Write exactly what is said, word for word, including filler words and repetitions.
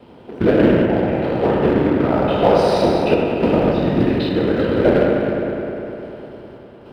à trois cent quatre-vingt-dix kilomètres de l'heure.